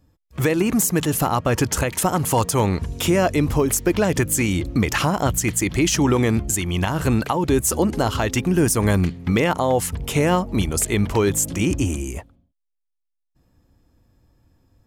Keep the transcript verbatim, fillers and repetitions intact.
Wer Lebensmittel verarbeitet, trägt Verantwortung. Care Impulse begleitet Sie mit H A C C P-Schulungen, Seminaren, Audits und nachhaltigen Lösungen. Mehr auf care Bindestrich impuls punkt de.